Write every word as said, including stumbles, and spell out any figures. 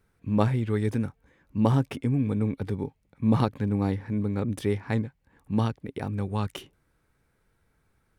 ꯃꯍꯩꯔꯣꯏ ꯑꯗꯨꯅ ꯃꯍꯥꯛꯀꯤ ꯏꯃꯨꯡ-ꯃꯅꯨꯡ ꯑꯗꯨꯕꯨ ꯃꯍꯥꯛꯅ ꯅꯨꯡꯉꯥꯏꯍꯟꯕ ꯉꯝꯗ꯭ꯔꯦ ꯍꯥꯏꯅ ꯃꯍꯥꯛꯅ ꯌꯥꯝꯅ ꯋꯥꯈꯤ꯫